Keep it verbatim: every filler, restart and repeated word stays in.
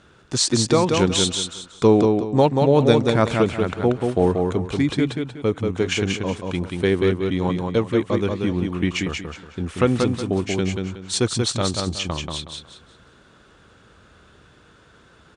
This indulgence, though not more than Catherine had hoped for, completed her conviction of being favored beyond every other human creature in friends and fortune, circumstance and chance.